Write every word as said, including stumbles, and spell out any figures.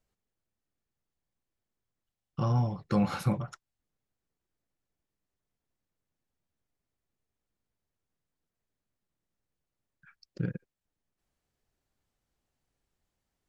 哦，懂了懂了。对，